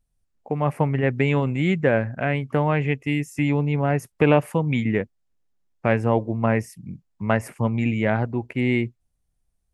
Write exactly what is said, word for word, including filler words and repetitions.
Como a família é bem unida, ah, então a gente se une mais pela família. Faz algo mais, mais familiar do que